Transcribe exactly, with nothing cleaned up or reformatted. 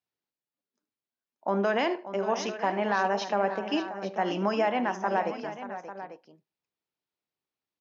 Ondoren, egosi kanela adaxka batekin eta limoiaren azalarekin.